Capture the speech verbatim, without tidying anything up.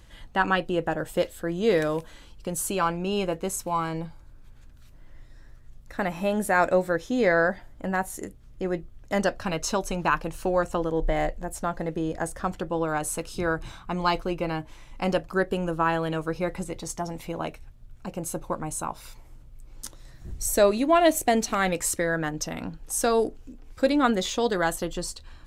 that might be a better fit for you. You can see on me that this one kind of hangs out over here, and that's, it, it would end up kind of tilting back and forth a little bit. That's not going to be as comfortable or as secure. I'm likely going to end up gripping the violin over here because it just doesn't feel like I can support myself. So you want to spend time experimenting. So putting on this shoulder rest, I just